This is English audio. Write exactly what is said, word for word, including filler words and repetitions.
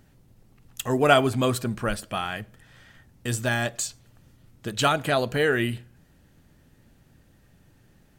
or what I was most impressed by, is that that John Calipari